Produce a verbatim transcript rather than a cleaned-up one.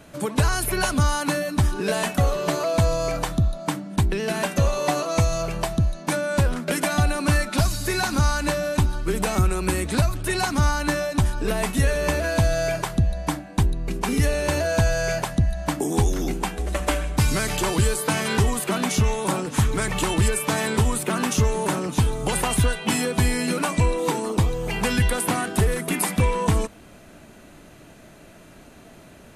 Put dance till the morning, like oh, like oh, girl. We gonna make love till the morning. We gonna make love till the morning, like yeah, yeah. Ooh. Make your waistline lose control. Make your waistline lose control. Bust a sweat, baby, you know. The liquor start take its toll.